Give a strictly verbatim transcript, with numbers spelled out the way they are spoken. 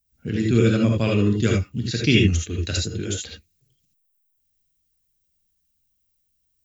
eli työelämäpalvelut ja miksi sä kiinnostuit tästä työstä?